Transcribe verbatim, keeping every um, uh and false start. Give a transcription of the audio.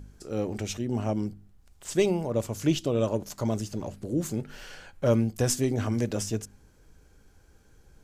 äh, unterschrieben haben, zwingen oder verpflichten, oder darauf kann man sich dann auch berufen. Ähm, deswegen haben wir das jetzt